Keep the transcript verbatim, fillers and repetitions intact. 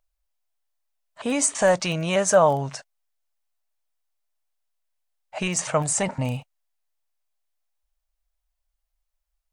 He's thirteen years old. He's from Sydney.